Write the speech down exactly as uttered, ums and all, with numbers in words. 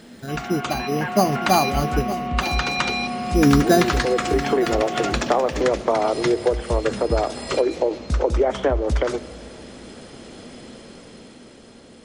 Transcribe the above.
还是打碟放下完整，就应该smo već pričali na vašim salasnima, pa nije potrebno da sada objašnjamo o čemu